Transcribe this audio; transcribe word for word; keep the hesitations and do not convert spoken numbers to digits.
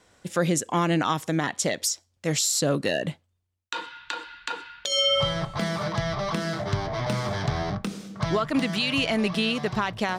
for his on and off the mat tips. They're so good. Welcome to Beauty and the Gi, the podcast